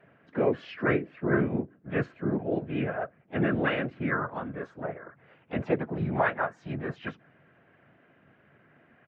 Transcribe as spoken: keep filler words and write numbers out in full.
go straight through this through-hole via and then land here on this layer. And typically you might not see this just